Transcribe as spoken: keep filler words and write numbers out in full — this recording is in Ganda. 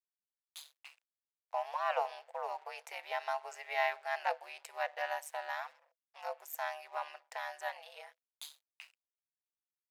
Omwalo omukulu okuyita ebyamaguzi bya Uganda guyitibwa Dar es Salaam nga gusangibwa mu Tanzania.